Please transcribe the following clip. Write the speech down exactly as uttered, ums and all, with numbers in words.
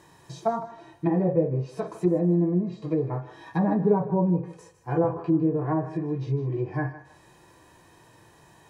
ما على باليش سقسي لاني انا مانيش طبيبه. انا عندي لابوميكس الوغ كي ندير غاسل وجهي وليه. ها